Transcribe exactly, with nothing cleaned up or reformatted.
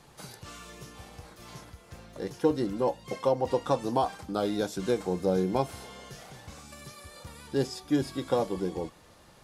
え巨人の岡本和真内野手でございます。で始球式カードでございます。